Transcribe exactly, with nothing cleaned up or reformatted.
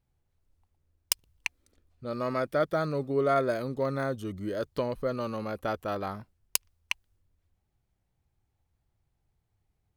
Nɔnɔmetata nogo la le ŋgɔ na dzogoe etɔ̃ ƒe nɔnɔmetata la.